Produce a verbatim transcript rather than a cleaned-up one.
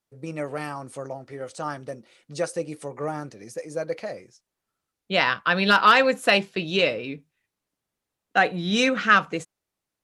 been around for a long period of time, then just take it for granted. Is that, is that the case? Yeah. I mean, like I would say for you, like you have this